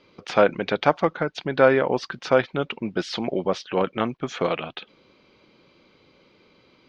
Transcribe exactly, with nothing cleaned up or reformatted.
Zeit mit der Tapferkeitsmedaille ausgezeichnet und bis zum Oberstleutnant befördert.